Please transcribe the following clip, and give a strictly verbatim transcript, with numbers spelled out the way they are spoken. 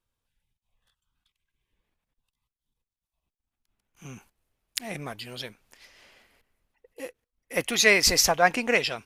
Mm. Eh, immagino, sì. E, e tu sei, sei stato anche in Grecia?